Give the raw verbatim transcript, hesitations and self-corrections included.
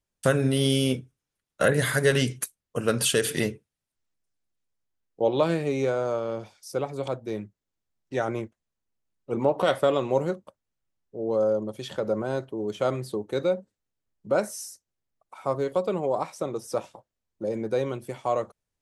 فني، أي حاجة ليك، ولا أنت شايف إيه؟ والله هي سلاح ذو حدين. يعني الموقع فعلا مرهق ومفيش خدمات وشمس وكده، بس حقيقة هو أحسن للصحة لأن دايما في حركة.